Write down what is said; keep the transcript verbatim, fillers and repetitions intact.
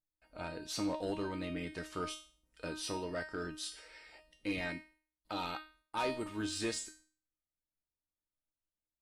uh, somewhat older when they made their first uh, solo records, and uh, I would resist